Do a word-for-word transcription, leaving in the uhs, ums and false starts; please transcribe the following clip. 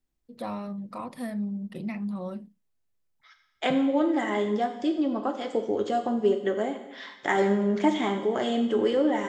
cho có thêm kỹ năng thôi. Em muốn là giao tiếp nhưng mà có thể phục vụ cho công việc được ấy. Tại khách hàng của em chủ yếu là